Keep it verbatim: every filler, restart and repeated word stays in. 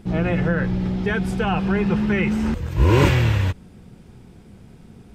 And it hurt. Dead stop, right in the face.